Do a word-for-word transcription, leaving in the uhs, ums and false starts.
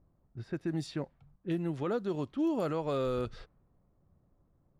de cette émission. Et nous voilà de retour. Alors, euh,